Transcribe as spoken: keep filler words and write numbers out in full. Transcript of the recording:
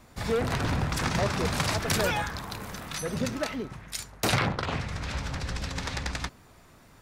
زين اوكي حط فلير. بدي يذبحني.